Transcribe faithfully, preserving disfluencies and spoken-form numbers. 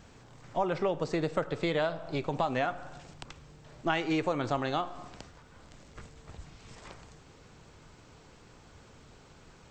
Alle slår på side førtifire i kompendiet. Nei, i formelsamlinga.